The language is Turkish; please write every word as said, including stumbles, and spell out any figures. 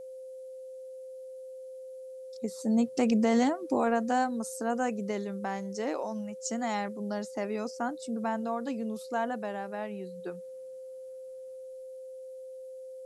Kesinlikle gidelim. Bu arada Mısır'a da gidelim bence. Onun için eğer bunları seviyorsan. Çünkü ben de orada yunuslarla beraber yüzdüm.